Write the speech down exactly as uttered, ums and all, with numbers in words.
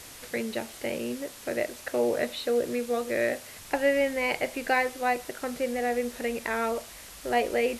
friend Justine, so that's cool if she'll let me vlog her. Other than that, if you guys like the content that I've been putting out lately,